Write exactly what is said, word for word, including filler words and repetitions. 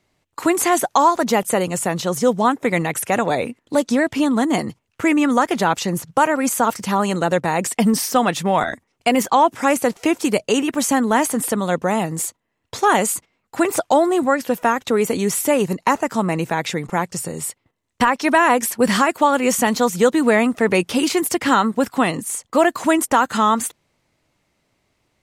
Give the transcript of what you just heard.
Quince has all the jet-setting essentials you'll want for your next getaway, like European linen, premium luggage options, buttery soft Italian leather bags, and so much more. And is all priced at fifty to eighty percent less than similar brands. Plus, Quince only works with factories that use safe and ethical manufacturing practices. Pack your bags with high-quality essentials you'll be wearing for vacations to come with Quince. Go to quince dot com.